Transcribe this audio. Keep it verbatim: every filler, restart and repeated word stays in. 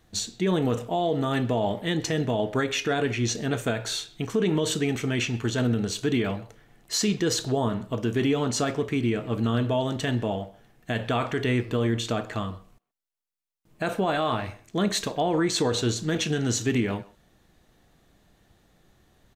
dealing with all nine ball and ten ball brake strategies and effects, including most of the information presented in this video, see Disc one of the Video Encyclopedia of nine ball and ten ball at D R Dave Billiards dot com. F Y I, links to all resources mentioned in this video